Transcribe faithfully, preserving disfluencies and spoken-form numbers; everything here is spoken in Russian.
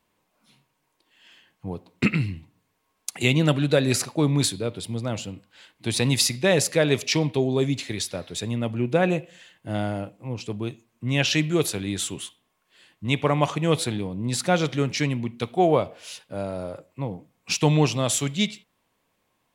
Вот. И они наблюдали с какой мыслью, да, то есть мы знаем, что, то есть они всегда искали в чем-то уловить Христа, то есть они наблюдали, э, ну, чтобы не ошибется ли Иисус, не промахнется ли Он, не скажет ли Он что-нибудь такого, э, ну, что можно осудить.